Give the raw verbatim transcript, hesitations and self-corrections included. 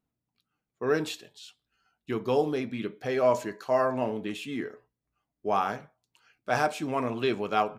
For instance, your goal may be to pay off your car loan this year. Why? Perhaps you want to live without